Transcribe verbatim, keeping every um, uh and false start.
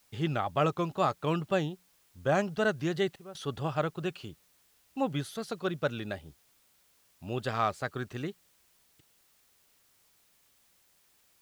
ଏହି ନାବାଳକଙ୍କ ଆକାଉଣ୍ଟ ପାଇଁ ବ୍ୟାଙ୍କ ଦ୍ୱାରା ଦିଆଯାଇଥିବା ସୁଧ ହାରକୁ ଦେଖି ମୁଁ ବିଶ୍ୱାସ କରିପାରିଲି ନାହିଁ। ମୁଁ ଯାହା ଆଶା କରିଥିଲି